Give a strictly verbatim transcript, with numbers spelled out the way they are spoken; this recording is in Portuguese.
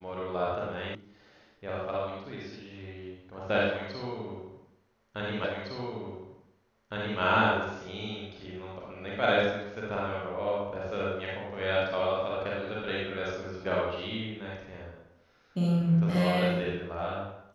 morou lá também. E ela fala muito isso, de que é uma cidade muito anima, muito animada, assim, que não, nem parece muito que você tá na Europa. Essa minha companheira atual, ela fala que é doida pra ir pra ver as coisas do Gaudí, né, que tem a- Sim, muitas obras é, dele lá.